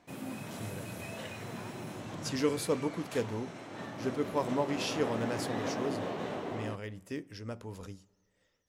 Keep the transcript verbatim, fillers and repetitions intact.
Si je reçois beaucoup de cadeaux, je peux croire m'enrichir en amassant des choses, mais en réalité, je m'appauvris.